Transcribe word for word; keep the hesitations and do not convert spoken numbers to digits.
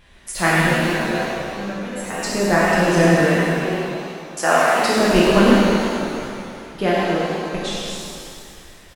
It's time to get up. Had to go back to his own room. So I took a big one, get a look.